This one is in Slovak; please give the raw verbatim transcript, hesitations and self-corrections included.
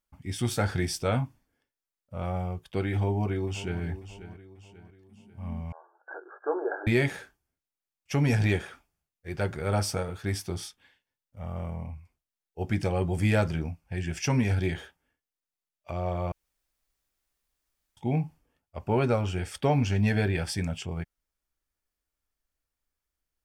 Isusa Krista, ktorý hovoril, že hriech, v čom je hriech? Hej, tak raz sa Kristus opýtal alebo vyjadril, hej, že v čom je hriech? A, a povedal, že v tom, že neveria v Syna človeka.